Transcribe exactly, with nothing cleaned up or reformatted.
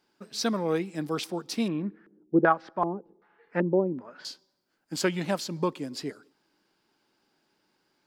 Similarly, in verse fourteen, without spot and blameless. And so you have some bookends here.